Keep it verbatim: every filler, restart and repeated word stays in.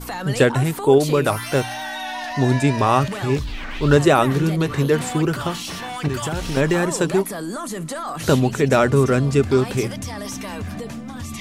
जॾहिं को बि डॉक्टर मुंहिंजी माउ खे उन जे आङुरियुनि में थींदड़ सूर खां निजात न ॾियारे सघियो त मूंखे ॾाढो रंज पियो थिए।